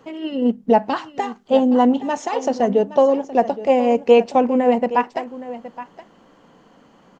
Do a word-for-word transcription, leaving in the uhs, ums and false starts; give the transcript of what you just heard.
el- la pasta en la misma salsa. O sea, yo todos los platos que, que he hecho alguna vez de pasta